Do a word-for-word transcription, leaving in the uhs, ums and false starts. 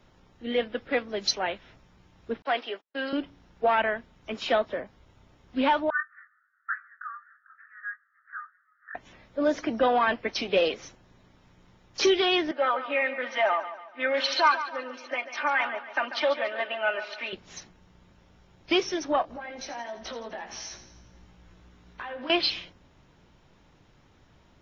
we live the privileged life, with plenty of food, water, and shelter. We have lots of bicycles, computers, and television sets. The list could go on for two days. Two days ago, here in Brazil, we were shocked when we spent time with some children living on the streets. This is what one child told us. I wish